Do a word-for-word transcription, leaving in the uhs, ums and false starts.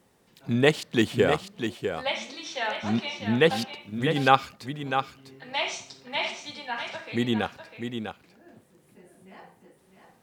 Nächtlicher. Nächtlicher. Nächtlicher. Okay. Nächt, wie die Nacht. Wie die Nacht. Nächt, Nächt wie die Nacht. Okay. Wie die Nacht. Wie die Nacht.